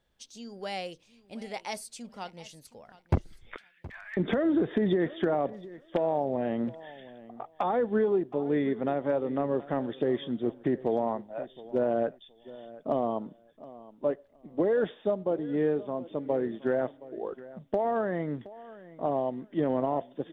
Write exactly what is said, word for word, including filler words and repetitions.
you weigh into the S two cognition score? In terms of C J Stroud falling, I really believe, and I've had a number of conversations with people on this, that um, like where somebody is on somebody's draft board, barring um, you know an off the